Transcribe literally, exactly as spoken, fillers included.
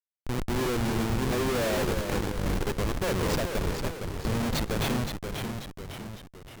reconocerlo, exactamente, exactamente.